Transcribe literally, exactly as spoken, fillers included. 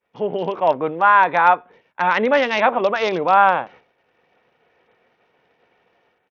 โอ้โหขอบคุณมากครับอ่าอันนี้มายังไงครับขับรถมาเองหรือว่า